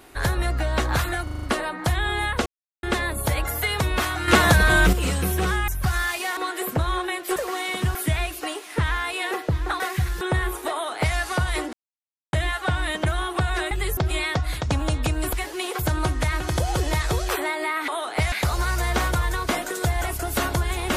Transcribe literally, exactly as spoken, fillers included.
I'm your girl, I'm your girl, bella, not sexy mama. You spark fire, I want this moment to win, take me higher. I want to last forever and ever and over this again. Give me, give me, get me some of that. La, la, la. Oh, eh. Toma de la mano que tú eres cosa buena.